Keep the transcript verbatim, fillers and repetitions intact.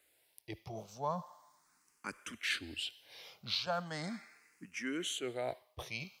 et pourvoit à toute chose. Jamais Dieu sera pris